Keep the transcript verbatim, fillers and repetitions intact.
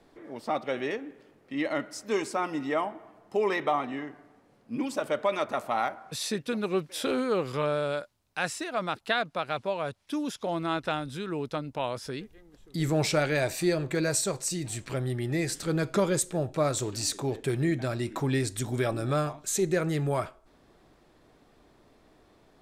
au centre-ville, puis un petit deux cents millions pour les banlieues. Nous, ça ne fait pas notre affaire. C'est une rupture euh, assez remarquable par rapport à tout ce qu'on a entendu l'automne passé. Yvon Charest affirme que la sortie du premier ministre ne correspond pas au discours tenu dans les coulisses du gouvernement ces derniers mois.